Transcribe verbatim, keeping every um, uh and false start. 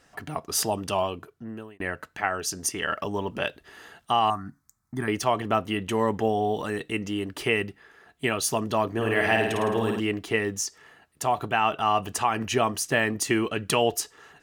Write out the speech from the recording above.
about the Slumdog Millionaire comparisons here a little bit. Um, you know, you're talking about the adorable Indian kid. You know, Slumdog Millionaire had adorable Indian kids. Talk about uh, the time jumps then to adult